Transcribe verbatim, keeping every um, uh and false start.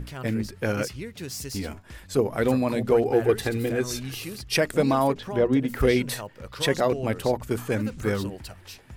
and uh, yeah. So I don't want to go over ten minutes. Check them out. They're really great. Check out my talk with them. They're